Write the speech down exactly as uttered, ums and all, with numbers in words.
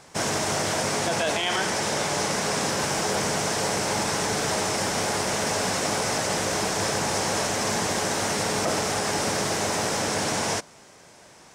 Got that hammer.